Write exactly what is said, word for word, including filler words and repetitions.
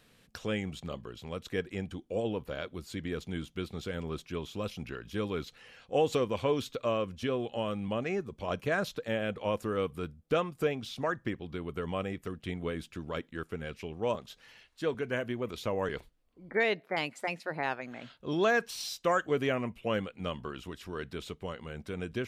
claims numbers. And let's get into all of that with C B S News business analyst Jill Schlesinger. Jill is also the host of Jill on Money, the podcast, and author of The Dumb Things Smart People Do With Their Money, thirteen Ways to Right Your Financial Wrongs. Jill, good to have you with us. How are you? Good, thanks. Thanks for having me. Let's start with the unemployment numbers, which were a disappointment. In addition